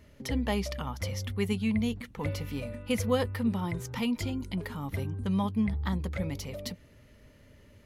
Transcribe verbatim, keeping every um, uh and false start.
London-based artist with a unique point of view. His work combines painting and carving, the modern and the primitive, to